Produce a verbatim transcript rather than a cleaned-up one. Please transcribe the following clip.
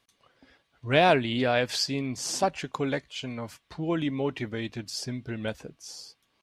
Rarely I have seen such a collection of poorly motivated simple methods.